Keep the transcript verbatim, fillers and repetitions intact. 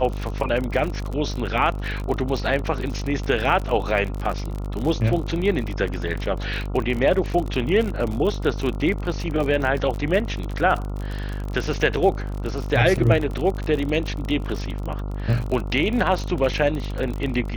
auf, von einem ganz großen Rad und du musst einfach ins nächste Rad auch reinpassen. Du musst ja. funktionieren in dieser Gesellschaft. Und je mehr du funktionieren äh, musst, desto depressiver werden halt auch die Menschen, klar. Das ist der Druck. Das ist der Absolut. allgemeine Druck, der die Menschen depressiv macht. Ja. Und den hast du wahrscheinlich in, in, die,